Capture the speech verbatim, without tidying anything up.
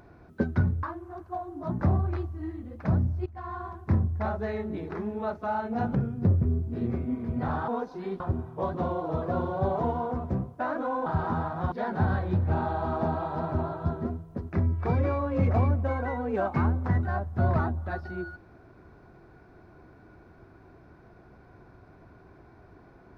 風に噂がみんなをし踊ろうたのはじゃないか。今宵踊ろうよあなたと私。